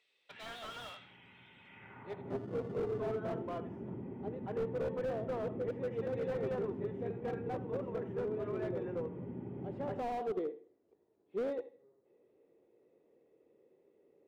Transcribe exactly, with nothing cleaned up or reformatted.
आणि शेतकऱ्यांना दोन वर्ष बनवल्या गेलेलं होतं. अशा काळामध्ये हे